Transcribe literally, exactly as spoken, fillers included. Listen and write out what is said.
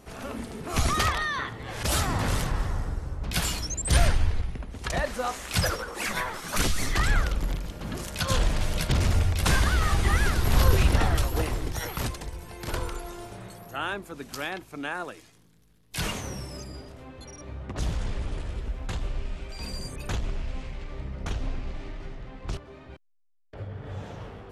Heads up. Time for the grand finale.